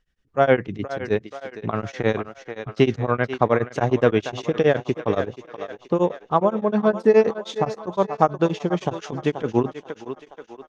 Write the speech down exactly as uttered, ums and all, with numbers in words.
Priority দিচ্ছে যে মানুষের যেই ধরনের খাবারের চাহিদা বেশি সেটাই আর কি ফলাবে। তো আমার মনে হয় যে স্বাস্থ্যকর খাদ্য হিসেবে শাকসবজি একটা গুরুত্ব